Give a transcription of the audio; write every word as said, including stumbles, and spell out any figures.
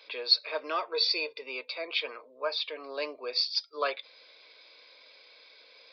have not received the attention Western linguists like